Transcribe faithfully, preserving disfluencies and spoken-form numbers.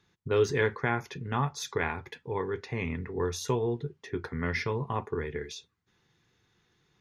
Those aircraft not scrapped or retained were sold to commercial operators.